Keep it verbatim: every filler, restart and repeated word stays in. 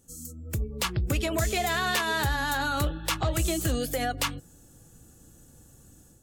We can work it out, or we can two-step.